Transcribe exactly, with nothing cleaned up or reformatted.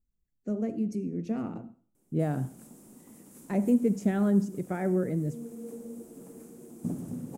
they'll let you do your job. Yeah. I think the challenge, if I were in this